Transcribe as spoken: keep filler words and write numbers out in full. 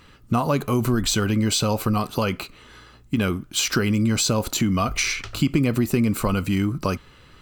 Not like overexerting yourself or not like, you know, straining yourself too much, keeping everything in front of you. Like